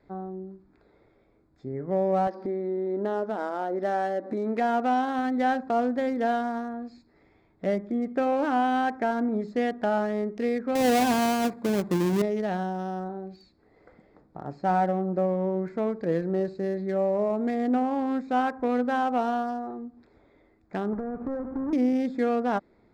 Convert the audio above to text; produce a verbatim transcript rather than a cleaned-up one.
Chegou a esquina da aira e pingaban as faldeiras, e quitou a camiseta, entregou as cociñeiras. Pasaron dous ou tres meses e o home non se acordaba cando se fixo da